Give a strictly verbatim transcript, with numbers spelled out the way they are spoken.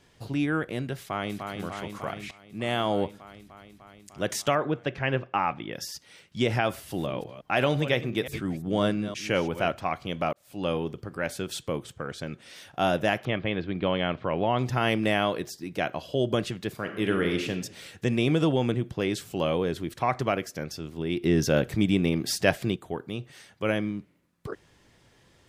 clear and defined commercial crush. Now, let's start with the kind of obvious. You have Flo. I don't think I can get through one show without talking about Flo, the progressive spokesperson. Uh, that campaign has been going on for a long time now. It's it got a whole bunch of different iterations. The name of the woman who plays Flo, as we've talked about extensively, is a comedian named Stephanie Courtney. But I'm